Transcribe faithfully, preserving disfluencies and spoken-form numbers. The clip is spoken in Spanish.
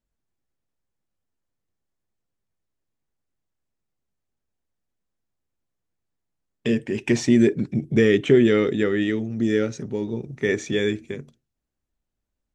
Es que, es que sí, de, de hecho yo, yo vi un video hace poco que decía, dizque,